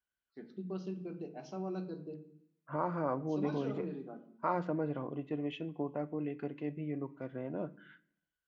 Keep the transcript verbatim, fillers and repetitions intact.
Fifty percent कर दे, ऐसा वाला कर दे। हाँ हाँ, वो समझ देखो रहे हो रिज- मेरी बात? हाँ समझ रहा हूँ, रिजर्वेशन कोटा को लेकर के भी ये लोग कर रहे हैं ना।